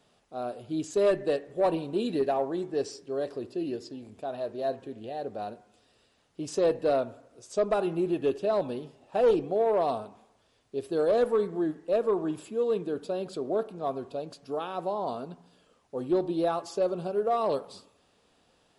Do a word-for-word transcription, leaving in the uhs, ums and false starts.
Uh, he said that what he needed, I'll read this directly to you so you can kind of have the attitude he had about it. He said, um, somebody needed to tell me, hey, moron, if they're ever, re- ever refueling their tanks or working on their tanks, drive on, or you'll be out seven hundred dollars.